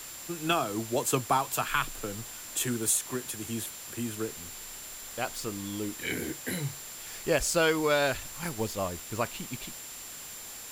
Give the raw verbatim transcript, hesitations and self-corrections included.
know what's about to happen to the script that he's he's written. Absolutely. Yeah. So uh, where was I? Because I keep you keep